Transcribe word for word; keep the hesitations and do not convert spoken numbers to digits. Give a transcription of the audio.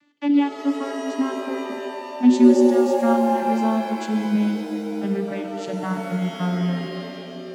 And yet before it was not perfect, and she was still strong in that resolve which she had made, and her grief should not overpower her.